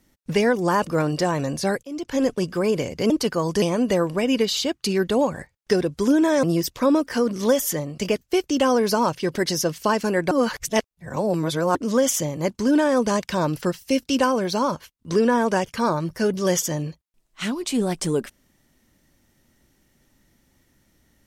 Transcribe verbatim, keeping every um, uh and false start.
Their lab-grown diamonds are independently graded and integral, and they're ready to ship to your door. Go to Blue Nile and use promo code LISTEN to get fifty dollars off your purchase of five hundred dollars. Listen at Blue Nile dot com for fifty dollars off. Blue Nile dot com, code LISTEN. How would you like to look